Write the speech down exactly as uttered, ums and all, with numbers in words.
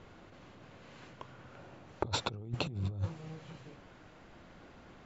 постройки в